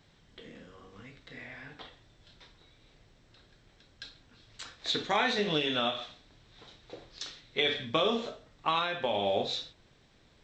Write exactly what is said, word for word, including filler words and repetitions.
Down like that. Surprisingly enough, if both eyeballs